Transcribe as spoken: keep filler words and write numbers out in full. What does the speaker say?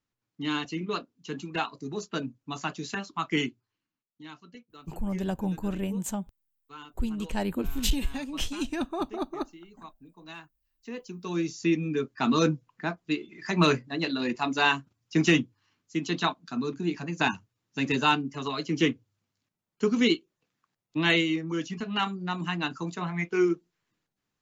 Qualcuno della concorrenza. Quindi carico il fucile anch'io. Trước hết chúng tôi xin được cảm ơn các vị khách mời đã nhận lời tham gia chương trình. Xin trân trọng cảm ơn quý vị khán thính giả dành thời gian theo dõi chương trình. Thưa quý vị, ngày mười chín tháng năm năm hai nghìn không trăm hai mươi tư,